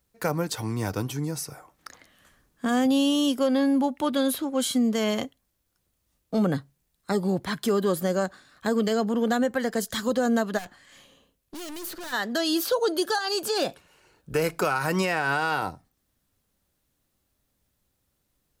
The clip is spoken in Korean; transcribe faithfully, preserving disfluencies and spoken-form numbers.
감을 정리하던 중이었어요. 아니, 이거는 못 보던 속옷인데. 어머나, 아이고, 밖이 어두워서 내가, 아이고, 내가 모르고 남의 빨래까지 다 걷어왔나 보다. 예, 미숙아, 너 이 속옷 네 거 아니지? 내 거 아니야.